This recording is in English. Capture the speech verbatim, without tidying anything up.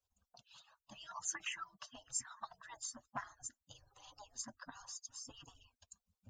They also showcase hundreds of bands in venues across the city.